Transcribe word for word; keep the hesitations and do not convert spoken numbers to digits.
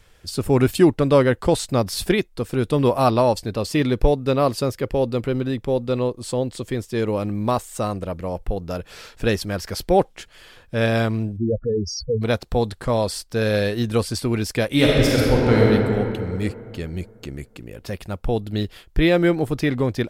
så får du fjorton dagar kostnadsfritt, och förutom då alla avsnitt av Sillypodden, Allsvenska podden, Premier League-podden och sånt, så finns det ju då en massa andra bra poddar för dig som älskar sport. Um, Viaplays Formel ett podcast, uh, idrottshistoriska, episka sportögonblick och mycket, mycket, mycket mer. Teckna Podmi Premium och få tillgång till